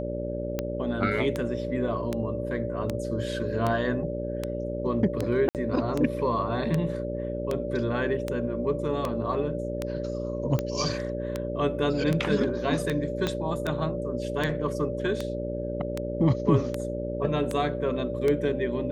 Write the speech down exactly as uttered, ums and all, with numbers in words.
Und dann dreht er sich wieder um und fängt an zu schreien und brüllt ihn an vor allen und beleidigt seine Mutter und alles. Und dann nimmt er, reißt er ihm die Fischmaus aus der Hand und steigt auf so einen Tisch. Und, und dann sagt er, und dann brüllt er in die Runde,